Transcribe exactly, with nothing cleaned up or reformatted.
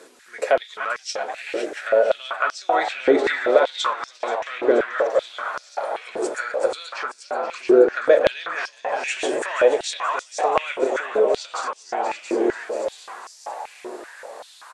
mechanical nature, uh, and I had to always use the laptop in a program a virtual met an internet, which was fine, it's a live call, so it's not really